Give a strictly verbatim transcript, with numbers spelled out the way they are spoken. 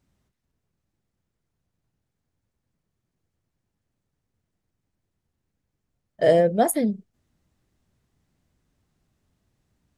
آه مثلا.